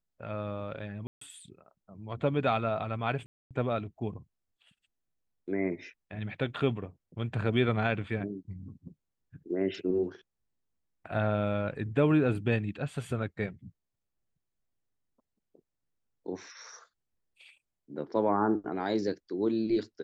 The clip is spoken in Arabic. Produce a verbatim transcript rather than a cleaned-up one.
آه يعني بص، معتمد على على معرفتك انت بقى للكوره. ماشي. يعني محتاج خبره، وانت خبير انا عارف يعني. مم. ماشي قول. آه الدوري الاسباني اتأسس سنه كام؟ اوف. ده طبعا انا عايزك تقول لي